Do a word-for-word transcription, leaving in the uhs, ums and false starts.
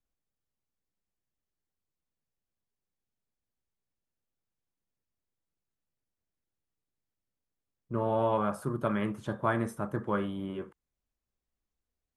No, assolutamente, cioè qua in estate puoi